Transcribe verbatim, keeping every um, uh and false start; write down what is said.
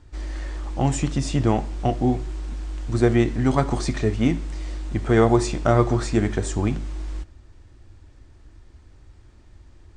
Ensuite, ici dans, en haut, vous avez le raccourci clavier. Il peut y avoir aussi un raccourci avec la souris.